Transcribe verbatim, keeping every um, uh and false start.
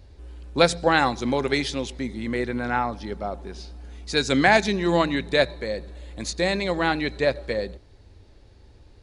Les Brown's a motivational speaker. He made an analogy about this. He says, imagine you're on your deathbed, and standing around your deathbed